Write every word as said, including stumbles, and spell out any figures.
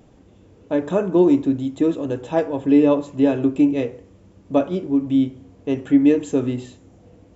I can't go into details on the type of layouts they are looking at but it would be an premium service